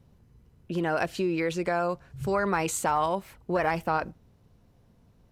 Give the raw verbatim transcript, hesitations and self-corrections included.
you know, a few years ago for myself, what I thought